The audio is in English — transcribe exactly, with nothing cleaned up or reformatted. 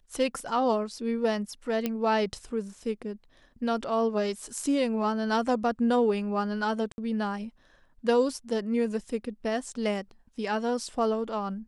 Six hours we went spreading wide through the thicket, not always seeing one another but knowing one another to be nigh. Those that knew the thicket best led, the others followed on.